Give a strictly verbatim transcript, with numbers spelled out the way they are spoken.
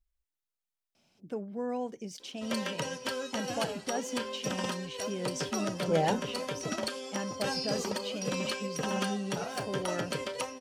The world is changing, and what doesn't change is human relationships. Yeah. And what doesn't change is the need for